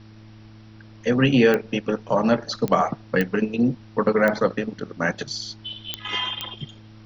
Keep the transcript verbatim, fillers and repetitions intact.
Every year people honor Escobar by bringing photographs of him to the matches.